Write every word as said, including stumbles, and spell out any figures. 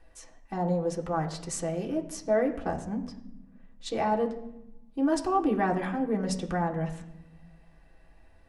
and he was obliged to say, "It's very pleasant." She added, "You must all be rather hungry, Mister Brandreth."